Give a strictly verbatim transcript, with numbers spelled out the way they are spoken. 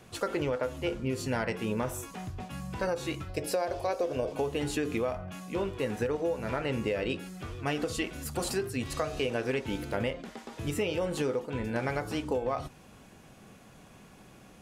近くにわたって見失われています。ただし、ケツアルコアトルの公転周期は よんてんゼロごーななねんであり、毎年少しずつ位置関係がずれていくため、にせんよんじゅうろくねんしちがつ以降は